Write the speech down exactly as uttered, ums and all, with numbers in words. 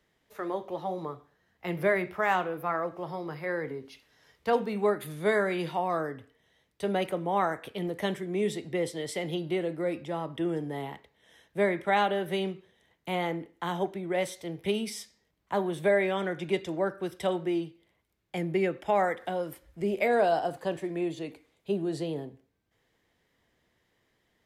from Oklahoma and very proud of our Oklahoma heritage. Toby worked very hard to make a mark in the country music business, and he did a great job doing that. Very proud of him, and I hope he rests in peace. I was very honored to get to work with Toby and be a part of the era of country music he was in.